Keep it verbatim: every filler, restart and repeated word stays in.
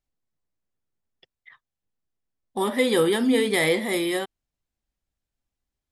Ủa, ví dụ giống như vậy thì